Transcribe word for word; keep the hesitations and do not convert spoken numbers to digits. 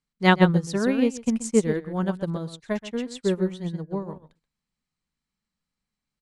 Now, the Missouri is considered one of the most treacherous rivers in the world.